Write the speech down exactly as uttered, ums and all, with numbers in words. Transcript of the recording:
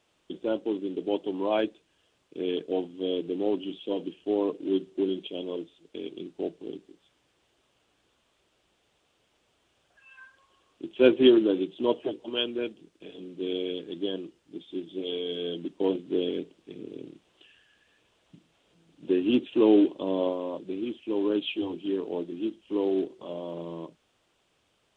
examples in the bottom right uh, of uh, the modes you saw before with pooling channels uh, incorporated. It says here that it's not recommended, and uh, again, this is uh, because the uh, the heat flow uh, the heat flow ratio here, or the heat flow